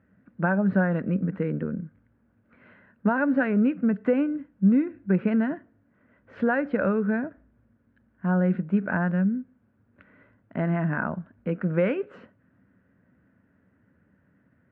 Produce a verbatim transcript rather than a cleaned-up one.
Waarom zou je het niet meteen doen? Waarom zou je niet meteen nu beginnen? Sluit je ogen, haal even diep adem en herhaal. Ik weet